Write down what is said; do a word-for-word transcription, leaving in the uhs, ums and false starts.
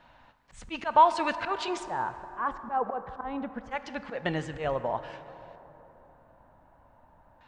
Speak up also with coaching staff. Ask about what kind of protective equipment is available.